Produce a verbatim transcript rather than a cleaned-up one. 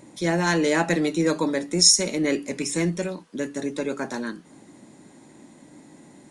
Kiada le ha permitido convertirse en el epicentro del territorio catalán.